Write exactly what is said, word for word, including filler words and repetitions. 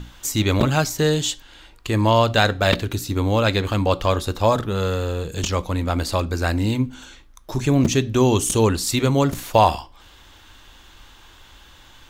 سی بمول هستش که ما در بیت ترک سی بمول اگر بخوایم با تار و ستار اجرا کنیم و مثال بزنیم، کوکمون میشه دو سل سی بمول فا.